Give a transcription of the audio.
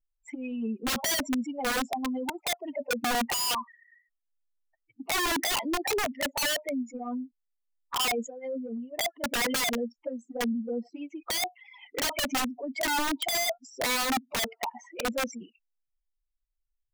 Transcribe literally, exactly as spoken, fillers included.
Sí, no puedo decir si me gusta o no me gusta porque pues nunca, nunca, nunca le he prestado atención a eso de los libros, prefiero leer los, pues, los libros físicos. Lo que sí escucho mucho son podcasts, eso sí.